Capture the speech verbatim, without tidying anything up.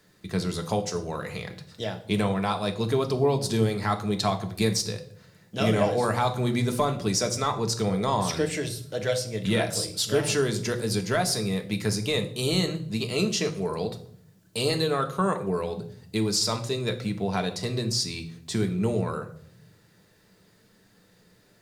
because there's a culture war at hand. Yeah. You know, we're not like, look at what the world's doing, how can we talk up against it? No, you know, guys. Or how can we be the fun police? That's not what's going on. Scripture's addressing it directly. Yes, Scripture yeah. is is addressing it because, again, in the ancient world and in our current world, it was something that people had a tendency to ignore.